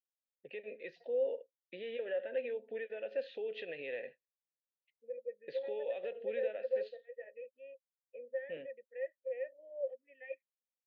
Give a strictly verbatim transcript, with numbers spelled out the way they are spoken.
लेकिन इसको ये ये हो जाता है ना कि वो पूरी तरह से सोच नहीं रहे। बिल्कुल, बिल्कुल, इसको मतलब अगर पूरी तरह से जाने की इंसान जो डिप्रेस्ड है वो अपनी लाइफ